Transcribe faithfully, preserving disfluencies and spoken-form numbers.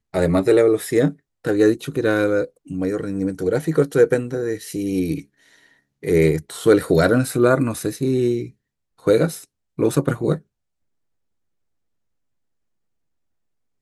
Además de la velocidad, te había dicho que era un mayor rendimiento gráfico. Esto depende de si eh, tú sueles jugar en el celular. No sé si juegas, lo usas para jugar.